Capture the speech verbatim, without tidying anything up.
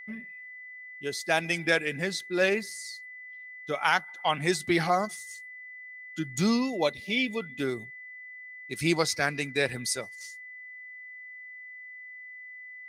You're standing there in his place to act on his behalf, to do what he would do if he was standing there himself.